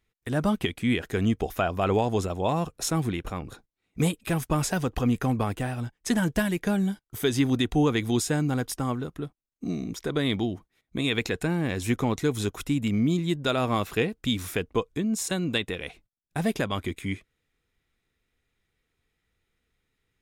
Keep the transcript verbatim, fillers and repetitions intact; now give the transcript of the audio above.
La Banque Q est reconnue pour faire valoir vos avoirs sans vous les prendre. Mais quand vous pensez à votre premier compte bancaire, tu sais, dans le temps à l'école, là, vous faisiez vos dépôts avec vos scènes dans la petite enveloppe. Là. Hum, c'était bien beau. Mais avec le temps, ce vieux compte-là vous a coûté des milliers de dollars en frais, puis vous ne faites pas une scène d'intérêt. Avec la Banque Q,